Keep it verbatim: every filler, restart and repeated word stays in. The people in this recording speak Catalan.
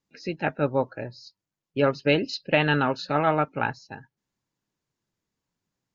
Els rics i tapaboques, i els vells prenen el sol a la plaça.